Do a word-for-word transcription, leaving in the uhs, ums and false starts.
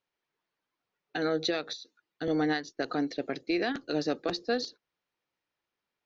En els jocs anomenats de contrapartida, les apostes